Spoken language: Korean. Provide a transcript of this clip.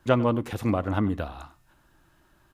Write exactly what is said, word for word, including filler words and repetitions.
장관도 계속 말을 합니다.